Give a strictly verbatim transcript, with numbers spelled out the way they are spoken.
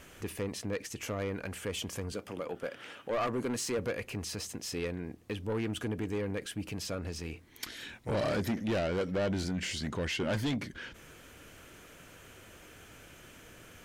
defence next to try and, and freshen things up a little bit? Or are we going to see a bit of consistency, and is Williams going to be there next week in San Jose? Well, I think, yeah, that, that is an interesting question. I think